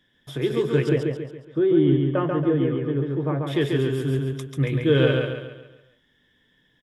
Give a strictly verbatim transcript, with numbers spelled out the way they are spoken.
随处可见，所以当时就有这个出发，确实是每个